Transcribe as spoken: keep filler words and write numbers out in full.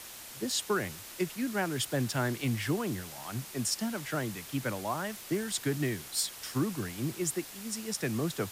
This spring, if you'd rather spend time enjoying your lawn instead of trying to keep it alive, there's good news. TruGreen is the easiest and most affordable